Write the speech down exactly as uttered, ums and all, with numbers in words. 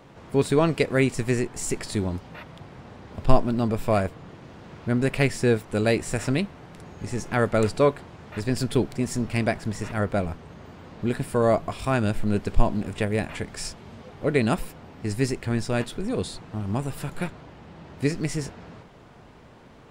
four two one, get ready to visit six two one. Apartment number five. Remember the case of the late Sesame? Missus Arabella's dog? There's been some talk. The incident came back to Missus Arabella. We're looking for a, a Heimer from the Department of Geriatrics. Oddly enough, his visit coincides with yours. Oh, motherfucker. Visit Missus